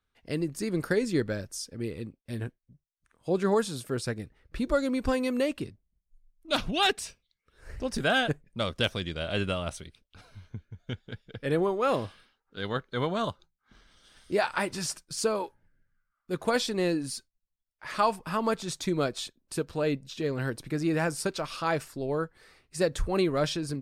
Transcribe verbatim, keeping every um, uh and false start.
And it's even crazier bets. I mean, and, and hold your horses for a second. People are going to be playing him naked. No, what? Don't do that. No, definitely do that. I did that last week. And it went well. It worked. It went well. Yeah, I just, so the question is, how how much is too much to play Jalen Hurts? Because he has such a high floor. He's had twenty rushes in